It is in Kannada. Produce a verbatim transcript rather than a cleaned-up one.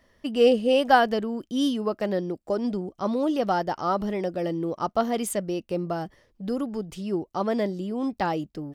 ಅವರಿಗೆ ಹೇಗಾದರೂ ಈ ಯುವಕನನ್ನು ಕೊಂದು ಅಮೂಲ್ಯವಾದ ಆಭರಣಗಳನ್ನು ಅಪಹರಿಸಬೇಕೆಂಬ ದುರ್ಬುದ್ಧಿಯು ಅವನಲ್ಲಿ ಉಂಟಾಯಿತು